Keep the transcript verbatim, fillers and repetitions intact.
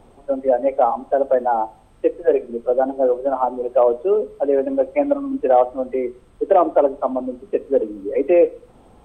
అనేక అంశాలపైన చర్చ జరిగింది. ప్రధానంగా విభజన హామీలు కావచ్చు, అదేవిధంగా కేంద్రం నుంచి రావాల్సినటువంటి ఇతర అంశాలకు సంబంధించి చర్చ జరిగింది. అయితే